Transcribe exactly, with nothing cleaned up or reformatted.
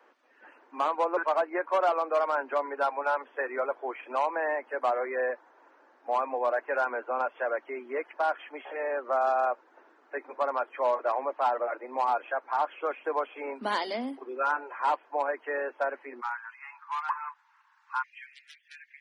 من والا فقط یه کار الان دارم انجام میدم، اونم سریال خوشنامه که برای ماه مبارک رمضان از شبکه یک پخش میشه و فکر میکنم از چهاردهم فروردین ما هر شب پخش داشته باشیم. بله. حدوداً هفت ماهه که سر فیلم برداری این کارم، همچنین